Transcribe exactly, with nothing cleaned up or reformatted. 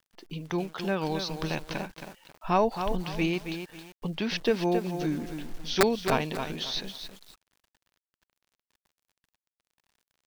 in dunkle Rosenblätter, haucht und weht und Düfte wogen wühlt, so deine Küsse.